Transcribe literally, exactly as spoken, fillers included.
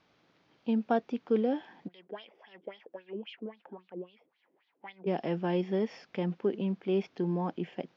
In particular, the guide suggests arrangements when their advisers can put in place to more effectively